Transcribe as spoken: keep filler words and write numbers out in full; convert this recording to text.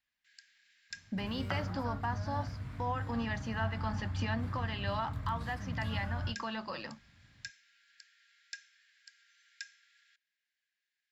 Benítez tuvo pasos por Universidad de Concepción, Cobreloa, Audax Italiano y Colo-Colo.